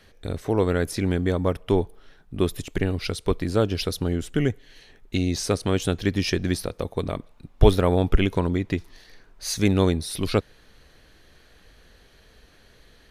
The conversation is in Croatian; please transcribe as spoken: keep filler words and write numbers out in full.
followera i cilj mi je bio bar to dostići prije nego što spot izađe, što smo i uspjeli. I sad smo već na tri tisuće dvjesto, tako da pozdrav ovom prilikom u biti svi novim slušateljima.